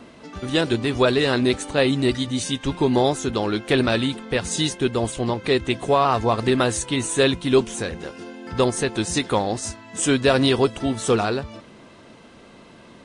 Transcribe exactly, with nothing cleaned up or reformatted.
vient de dévoiler un extrait inédit d'Ici tout commence dans lequel Malik persiste dans son enquête et croit avoir démasqué celle qui l'obsède. Dans cette séquence, ce dernier retrouve Solal,